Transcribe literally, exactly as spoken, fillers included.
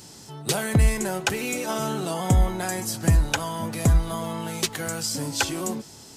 Learning to be alone, nights been long and lonely, girl, since you